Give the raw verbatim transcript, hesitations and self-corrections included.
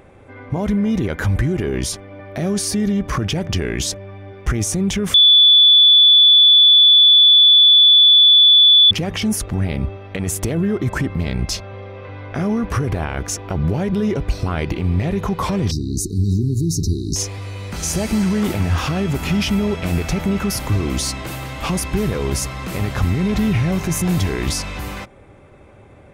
multimedia computers, L C D projectors, precenter projection screen, and stereo equipment. Our products are widely applied in medical colleges and universities, secondary and high vocational and technical schools, hospitals, and community health centers.